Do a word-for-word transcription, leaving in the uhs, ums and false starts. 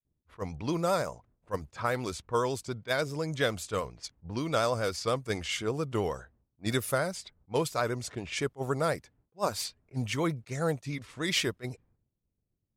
From Blue Nile. From timeless pearls to dazzling gemstones, Blue Nile has something she'll adore. Need it fast? Most items can ship overnight. Plus, enjoy guaranteed free shipping